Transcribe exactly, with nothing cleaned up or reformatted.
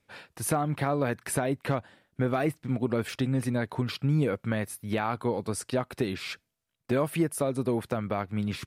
Der Sam Keller hat gesagt, man weiss beim Rudolf Stingel seiner Kunst nie, ob man jetzt Jäger oder Skjagde ist. Darf ich jetzt also da auf dem Berg meine